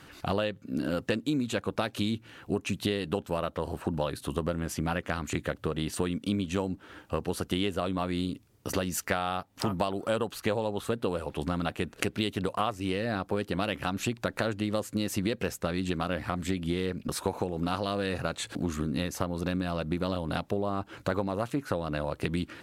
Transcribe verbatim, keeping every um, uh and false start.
Ale ten imidž ako taký určite dotvára toho futbalistu. Zoberme si Mareka Hamšíka, ktorý svojím imidžom v podstate je zaujímavý z hľadiska futbalu európskeho alebo svetového. To znamená, keď, keď prídete do Ázie a poviete Marek Hamšík, tak každý vlastne si vie predstaviť, že Marek Hamšík je s chocholom na hlave, hráč už nie samozrejme, ale bývalého Neapola, tak ho má zafixovaného. A keby